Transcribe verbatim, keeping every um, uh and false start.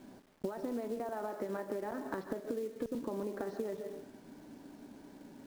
Goazen begirada bat ematera aztertu dituzun komunikazio estrategiak.